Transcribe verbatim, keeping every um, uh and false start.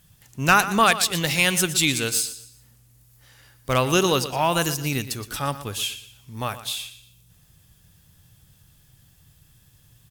Not much in the hands of Jesus, but a little is all that is needed to accomplish much.